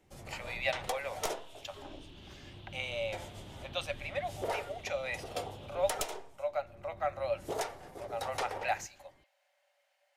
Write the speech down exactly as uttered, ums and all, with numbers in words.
Yo vivía en un pueblo con muchas cosas. Eh, entonces, primero cubrí mucho de esto. Rock, rock and, rock and roll. Rock and roll más clásico.